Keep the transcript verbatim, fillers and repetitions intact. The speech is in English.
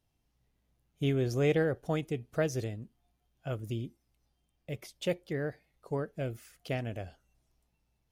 He was later appointed President of the Exchequer Court of Canada.